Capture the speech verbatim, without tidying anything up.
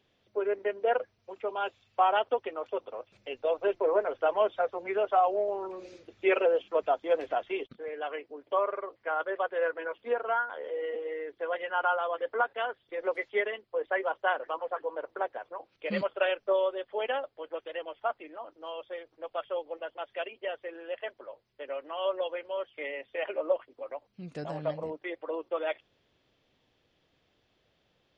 pueden vender mucho más barato que nosotros. Entonces, pues bueno, estamos asumidos a un cierre de explotaciones así. El agricultor cada vez va a tener menos tierra, eh, se va a llenar Álava de placas, si es lo que quieren, pues ahí va a estar, vamos a comer placas, ¿no? Queremos traer todo de fuera, pues lo tenemos fácil, ¿no? No sé, no pasó con las mascarillas el ejemplo, pero no lo vemos que sea lo lógico, ¿no? Totalmente. Vamos a producir producto de aquí.